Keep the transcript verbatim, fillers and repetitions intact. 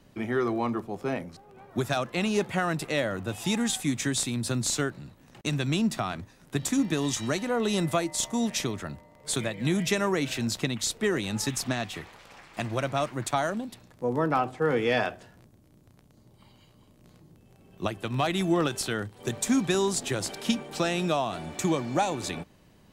and hear the wonderful things. Without any apparent heir, the theater's future seems uncertain. In the meantime, the two bills regularly invite school children so that new generations can experience its magic. And what about retirement? Well, we're not through yet. Like the mighty Wurlitzer, the two bills just keep playing on to a rousing